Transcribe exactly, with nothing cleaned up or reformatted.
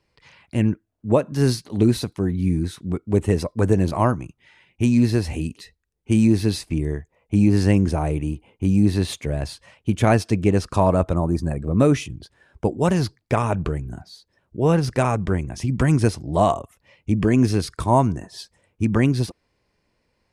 And what does Lucifer use with his within his army? He uses hate. He uses fear. He uses anxiety. He uses stress. He tries to get us caught up in all these negative emotions. But what does God bring us? What does God bring us? He brings us love. He brings us calmness. He brings us